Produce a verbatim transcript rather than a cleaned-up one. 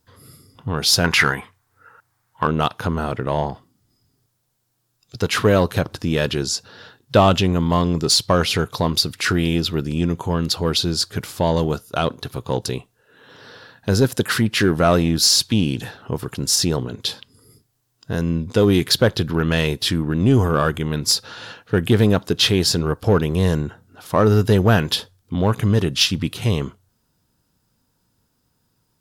or a century, or not come out at all. But the trail kept to the edges, dodging among the sparser clumps of trees where the unicorn's horses could follow without difficulty, as if the creature values speed over concealment. And though he expected Rimmé to renew her arguments for giving up the chase and reporting in, the farther they went, the more committed she became.